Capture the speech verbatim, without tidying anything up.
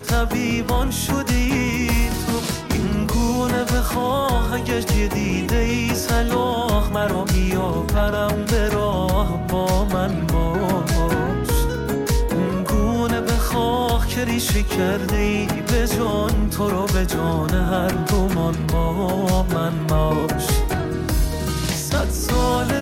طبیبان شده ای تو، این گونه بخواه اگر که دیده ای صلاح مرا بیاورم به راه با من باش. اون گونه بخواه که ریشه کرده ای به جان تو رو به جان هر دومان با من باش. صد سال